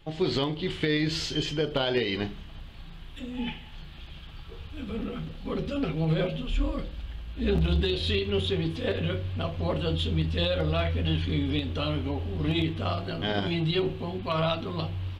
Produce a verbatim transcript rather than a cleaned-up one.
confusão que fez esse detalhe aí, né? E, cortando a conversa do senhor, eu desci no cemitério, na porta do cemitério lá, que eles inventaram que eu corri e tal, né? É. Vendia o pão parado lá.